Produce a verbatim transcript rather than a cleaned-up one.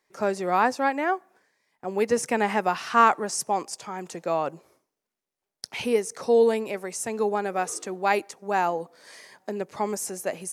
Close your eyes right now, and we're just going to have a heart response time to God. He is calling every single one of us to wait well in the promises that He's